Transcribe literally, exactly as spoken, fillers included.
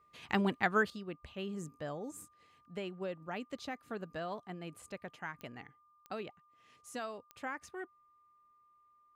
And whenever he would pay his bills, they would write the check for the bill and they'd stick a track in there. Oh, yeah. So tracks were